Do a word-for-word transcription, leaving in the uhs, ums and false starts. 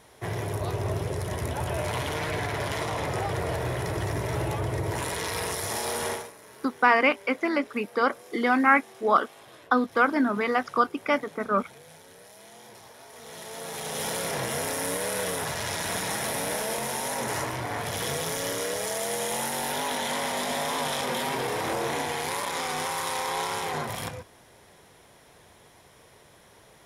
Su padre es el escritor Leonard Woolf, autor de novelas góticas de terror.